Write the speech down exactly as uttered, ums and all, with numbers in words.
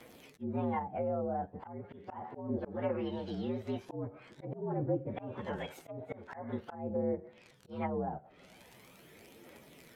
using uh, aerial uh, photography platforms or whatever you need to use these for. I don't want to break the bank with those expensive carbon fiber, you know, uh,